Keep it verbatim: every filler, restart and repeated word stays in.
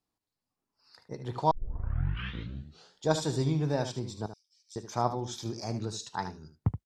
It requires, just as the universe needs knowledge, it travels through endless time.